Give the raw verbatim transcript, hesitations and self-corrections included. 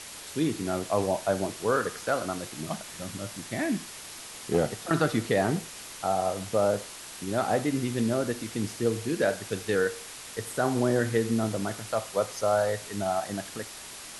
sweet, you know, I want, I want Word, Excel, and I'm like, no, I don't know if you can. Yeah. It turns out you can, uh, but you know, I didn't even know that you can still do that because they're, it's somewhere hidden on the Microsoft website in a in a click